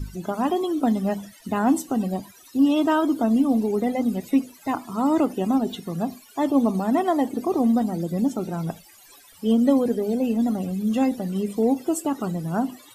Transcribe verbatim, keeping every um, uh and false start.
Gardening பண்ணுங்கள், dance பண்ணுங்கள், ஏதாவது பண்ணி உங்கள் உடலை நீங்கள் ஃபிட்டாக ஆரோக்கியமாக வச்சுக்கோங்க. அது உங்கள் மனநலத்திற்கும் ரொம்ப நல்லதுன்னு சொல்கிறாங்க. எந்த ஒரு வேலையும் நம்ம என்ஜாய் பண்ணி ஃபோக்கஸ்டாக பண்ணினா